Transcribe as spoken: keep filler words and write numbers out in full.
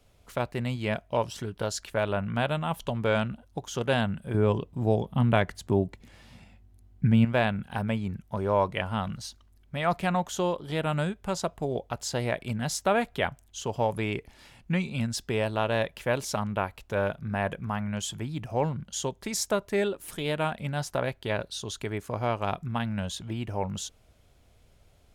Kvart i nio avslutas kvällen med en aftonbön, också den ur vår andaktsbok Min vän är min och jag är hans. Men jag kan också redan nu passa på att säga i nästa vecka så har vi nyinspelade kvällsandakter med Magnus Widholm. Så tisdag till fredag i nästa vecka så ska vi få höra Magnus Widholms